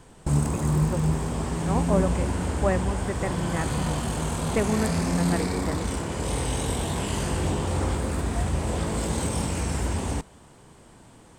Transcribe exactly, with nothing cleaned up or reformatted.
Exacto, ¿no? O lo que podemos determinar como según nuestros estándares sociales.